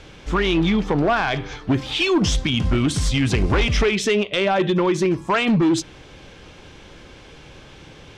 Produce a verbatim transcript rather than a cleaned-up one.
freeing you from lag with huge speed boosts using ray tracing, A I denoising, frame boost,